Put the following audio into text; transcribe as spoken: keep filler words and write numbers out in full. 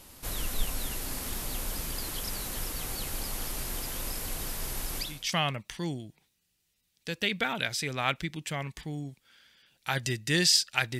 Trying to prove that they about it. I see a lot of people trying to prove I did this, I did